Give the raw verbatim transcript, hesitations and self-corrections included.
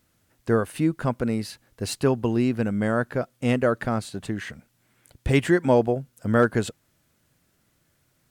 There are a few companies that still believe in America and our Constitution. Patriot Mobile, America's